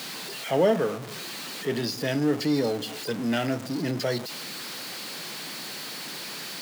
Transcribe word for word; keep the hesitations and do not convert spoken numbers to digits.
However, it is then revealed that none of the invitees